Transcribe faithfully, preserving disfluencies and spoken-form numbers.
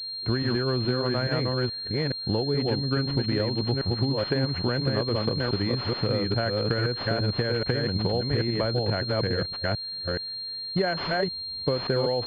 three zero zero nine and low-wage immigrants will be eligible for food stamps, rent, and other subsidies, uh, tax credits, and cash payments, all paid by the taxpayer. Yes, but there are also